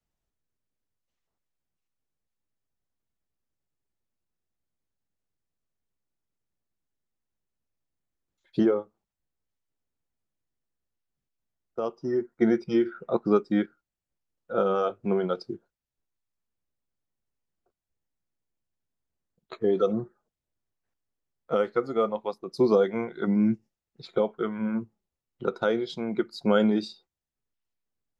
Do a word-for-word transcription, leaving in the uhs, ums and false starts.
Vier. Dativ, Genitiv, Akkusativ, äh, Nominativ. Okay, dann. Äh, ich kann sogar noch was dazu sagen. Im, ich glaube, im Lateinischen gibt's, meine ich,